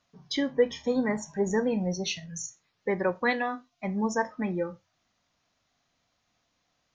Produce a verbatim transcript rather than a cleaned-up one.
two big famous Brazilian musicians, Pedro Bueno and Mozart Mello.